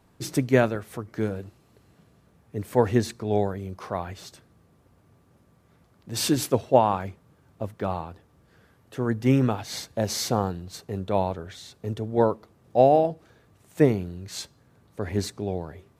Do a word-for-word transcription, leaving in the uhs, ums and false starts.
together for good and for His glory in Christ. This is the why of God, to redeem us as sons and daughters and to work all things for His glory.